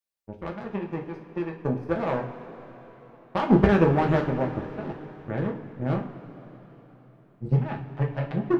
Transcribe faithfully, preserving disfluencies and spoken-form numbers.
So imagine if they just did it themselves, probably better than one half of one percent, right? You know? Yeah, I, I think